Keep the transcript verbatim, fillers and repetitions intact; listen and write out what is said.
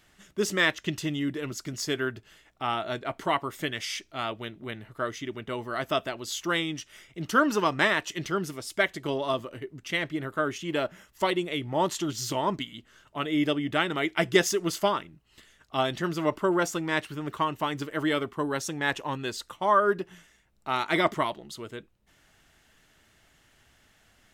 This match continued and was considered uh, a, a proper finish uh, when, when Hikaru Shida went over. I thought that was strange. In terms of a match, in terms of a spectacle of champion Hikaru Shida fighting a monster zombie on A E W Dynamite, I guess it was fine. Uh, in terms of a pro wrestling match within the confines of every other pro wrestling match on this card, uh, I got problems with it.